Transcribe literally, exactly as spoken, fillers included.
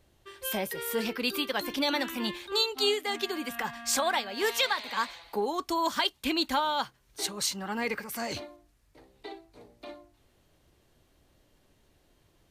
せいぜい数百リツイートが関の山のくせに人気ユーザー気取りですか？将来は ユーチューバー ってか？強盗入ってみた。調子乗らないでください。